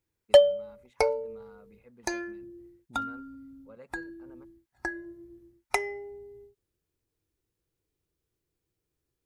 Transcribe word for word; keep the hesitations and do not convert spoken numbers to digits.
ما فيش حد ما بيحبش باتمان، تمام، ولكن انا